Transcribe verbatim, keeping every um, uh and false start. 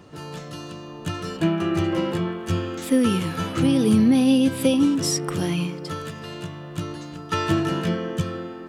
Though you really made things quiet,